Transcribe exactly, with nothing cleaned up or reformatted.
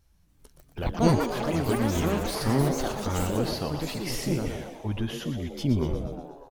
La pompe est reliée au centre à un ressort fixé au-dessous du timon.